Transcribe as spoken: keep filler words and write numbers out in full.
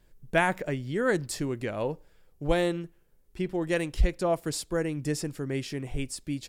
back a year or two ago when people were getting kicked off for spreading disinformation, hate speech,